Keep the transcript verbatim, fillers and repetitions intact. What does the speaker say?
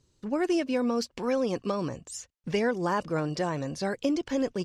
Worthy of your most brilliant moments. Their lab-grown diamonds are independently